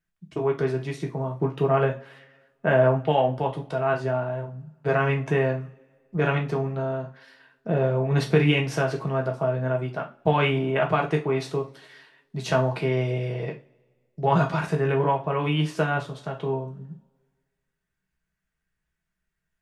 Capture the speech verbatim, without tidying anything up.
che vuoi paesaggistico ma culturale, ehm, un po' un po' tutta l'Asia è un veramente veramente un ehm, un'esperienza secondo me da fare nella vita. Poi a parte questo, diciamo che buona parte dell'Europa l'ho vista, son stato